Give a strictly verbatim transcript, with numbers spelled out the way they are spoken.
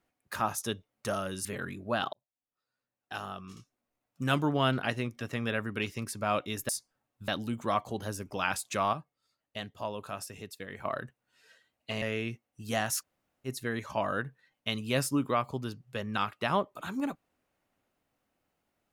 Costa does very well. Um, number one, I think the thing that everybody thinks about is that, that Luke Rockhold has a glass jaw and Paulo Costa hits very hard. And yes, it's very hard. And yes, Luke Rockhold has been knocked out, but I'm going to